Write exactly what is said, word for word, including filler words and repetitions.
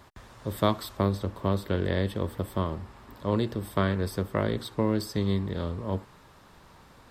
A fox pounced across the ledge of the farm, only to find the Safari Explorer singing an opera.